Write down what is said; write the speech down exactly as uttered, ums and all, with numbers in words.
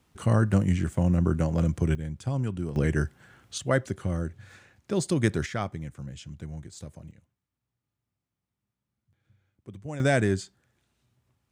card. Don't use your phone number. Don't let them put it in. Tell them you'll do it later. Swipe the card. They'll still get their shopping information, but they won't get stuff on you. But the point of that is